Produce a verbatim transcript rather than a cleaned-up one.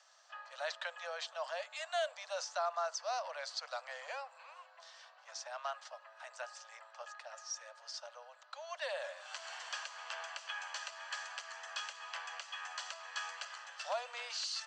Vielleicht könnt ihr euch noch erinnern, wie das damals war, oder ist zu lange her? Hm? Hier ist Hermann vom Einsatzleben-Podcast. Servus, hallo und Gude! Freue mich,